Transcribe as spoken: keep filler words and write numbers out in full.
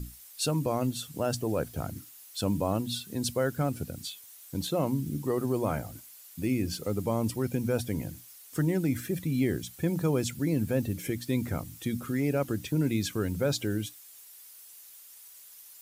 Some bonds last a lifetime. Some bonds inspire confidence. And some you grow to rely on. These are the bonds worth investing in. For nearly fifty years, PIMCO has reinvented fixed income to create opportunities for investors